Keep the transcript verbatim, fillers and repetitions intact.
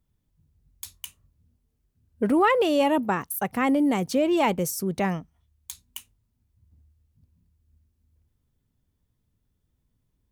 Ruwa ne ya raba tsakanin Najeriya da Sudan.